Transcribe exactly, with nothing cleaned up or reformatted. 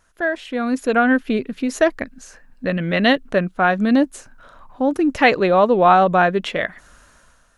First, she only stood on her feet a few seconds, then a minute, then five minutes, holding tightly all the while by the chair.